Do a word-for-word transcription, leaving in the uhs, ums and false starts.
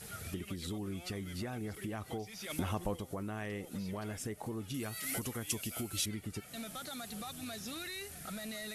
Kipindi kizuri cha Ijali Afya Yako, na hapa utakuwa naye mwana saikolojia kutoka chuo kikuu kishiriki cha. Nimepata matibabu mazuri, amenielekeza